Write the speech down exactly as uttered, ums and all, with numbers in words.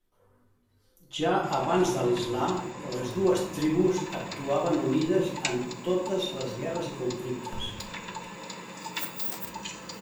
Ja abans de l'islam, les dues tribus actuaven unides en totes les guerres i conflictes.